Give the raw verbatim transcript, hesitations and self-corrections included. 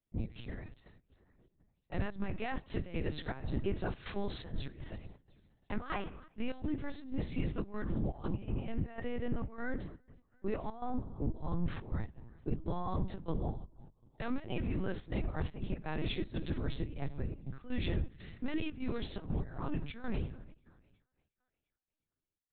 You hear it. And as my guest today describes it, it's a full sensory thing. Am I the only person who sees the word longing embedded in the word? We all long for it. We long to belong. Now, many of you listening are thinking about issues of diversity, equity, and inclusion. Many of you are somewhere on a journey